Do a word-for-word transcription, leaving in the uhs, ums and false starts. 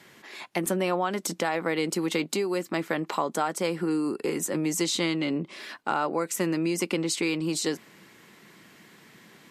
And something I wanted to dive right into, which I do with my friend Paul Date, who is a musician and uh, works in the music industry, and he's just